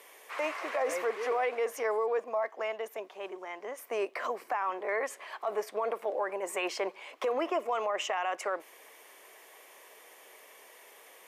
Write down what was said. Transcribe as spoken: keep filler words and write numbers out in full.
Thank you guys Thank for you. joining us here. We're with Mark Landis and Katie Landis, the co-founders of this wonderful organization. Can we give one more shout out to our